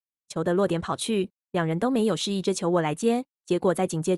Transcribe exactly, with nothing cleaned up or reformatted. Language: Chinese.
球的落点跑去，两人都没有示意这球我来接。结果在警戒